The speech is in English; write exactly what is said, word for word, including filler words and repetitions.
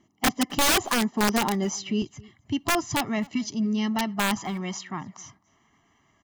As the chaos unfolded on the streets, people sought refuge in nearby bars and restaurants.